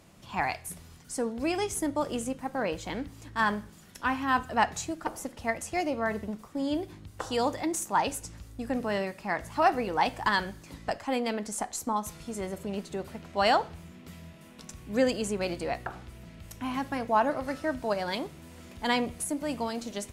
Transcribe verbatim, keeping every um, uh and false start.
carrots. So really simple, easy preparation. Um, I have about two cups of carrots here. They've already been cleaned, peeled, and sliced. You can boil your carrots however you like, um, but cutting them into such small pieces if we need to do a quick boil. Really easy way to do it. I have my water over here boiling, and I'm simply going to just